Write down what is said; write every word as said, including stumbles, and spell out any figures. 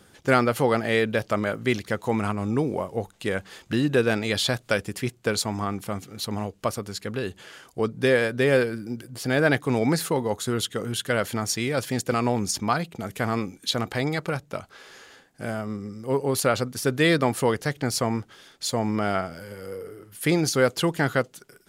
Den andra frågan är detta med vilka kommer han att nå och eh, blir det den ersättare till Twitter som han, som han hoppas att det ska bli. Och det, det, sen är det en ekonomisk fråga också, hur ska, hur ska det här finansieras? Finns det en annonsmarknad? Kan han tjäna pengar på detta? Um, och, och så, där, så, så det är de frågetecknen som, som uh, finns, och jag tror kanske att